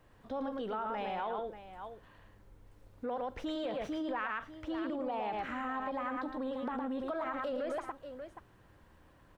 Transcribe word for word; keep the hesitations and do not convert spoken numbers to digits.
โทษมากี่รอบแล้วรถพี่พี่รักพี่ดูแลพาไปล้างทุกวีคบางวีคก็ล้างเองด้วยซ้ำ